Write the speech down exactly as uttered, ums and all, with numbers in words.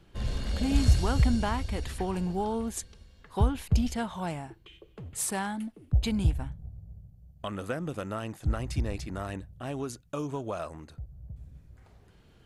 Please welcome back at Falling Walls, Rolf Dieter Heuer, CERN, Geneva. On November the ninth, nineteen eighty-nine, I was overwhelmed.